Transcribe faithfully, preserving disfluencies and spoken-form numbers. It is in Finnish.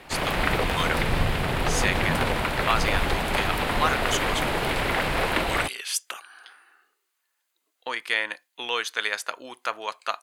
Stumpero sekä asiantuntija Markus Koskinen. Morjesta. Oikein loisteliasta uutta vuotta